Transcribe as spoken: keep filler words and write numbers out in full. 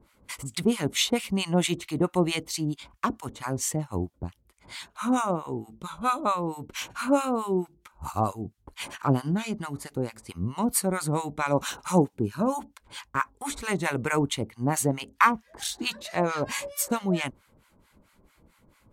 Zdvihl všechny nožičky do povětří a počal se houpat. Houp, houp, houp, houp. Ale najednou se to jaksi moc rozhoupalo, houpy houp, a už ležel Brouček na zemi a křičel, co mu jen